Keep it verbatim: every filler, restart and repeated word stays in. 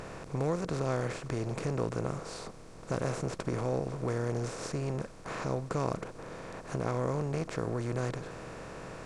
the more the desire should be enkindled in us, that essence to be whole, wherein is seen how God and our own nature were united.